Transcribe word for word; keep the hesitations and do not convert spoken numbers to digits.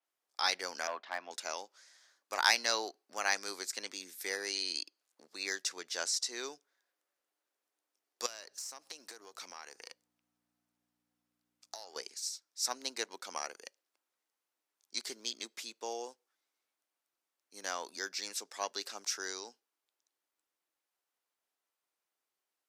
I don't know, time will tell. But I know when I move, it's going to be very weird to adjust to. But something good will come out of it. Always. Something good will come out of it. You can meet new people. You know, your dreams will probably come true.